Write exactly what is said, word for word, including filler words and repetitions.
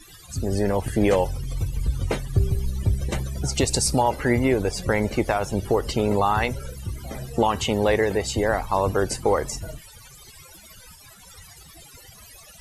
It's Mizuno Feel. It's just a small preview of the spring two thousand fourteen line, launching later this year at Holabird Sports.